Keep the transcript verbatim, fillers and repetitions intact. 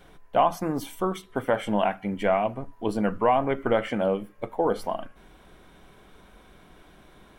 Dawson's first professional acting job was in a Broadway production of A Chorus Line.